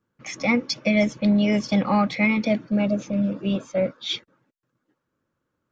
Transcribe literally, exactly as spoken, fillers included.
To some extent, it has been used in alternative medicine research.